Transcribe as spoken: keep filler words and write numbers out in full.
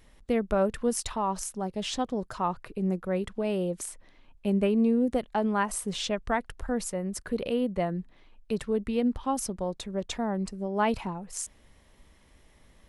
Their boat was tossed like a shuttlecock in the great waves, and they knew that unless the shipwrecked persons could aid them, it would be impossible to return to the lighthouse.